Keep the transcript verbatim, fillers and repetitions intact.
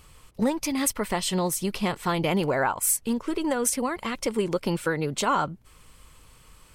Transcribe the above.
LinkedIn has professionals you can't find anywhere else, including those who aren't actively looking for a new job,